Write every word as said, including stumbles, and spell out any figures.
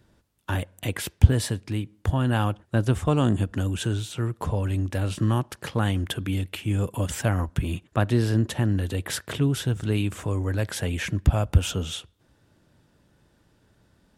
I explicitly point out that the following hypnosis recording does not claim to be a cure or therapy, but is intended exclusively for relaxation purposes.